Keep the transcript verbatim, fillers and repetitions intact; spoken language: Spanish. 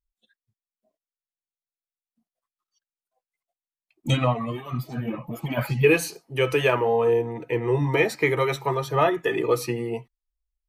No, no, lo digo en serio. Pues mira, si quieres, yo te llamo en, en un mes, que creo que es cuando se va, y te digo si,